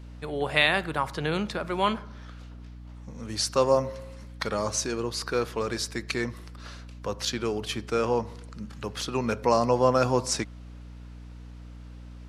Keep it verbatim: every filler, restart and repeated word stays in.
All here, good afternoon to everyone. Výstava krásy evropské floristiky patří do určitého dopředu neplánovaného cyklu.